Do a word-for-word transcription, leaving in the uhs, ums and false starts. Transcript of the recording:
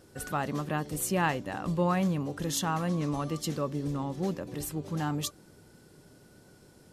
stvarima vrate sjaj, da bojenjem, ukrašavanjem odeće dobiju novu, da presvuku nameštaj